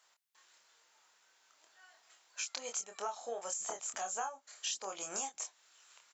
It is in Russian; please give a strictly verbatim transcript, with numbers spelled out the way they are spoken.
что я тебе плохого сет сказал что ли нет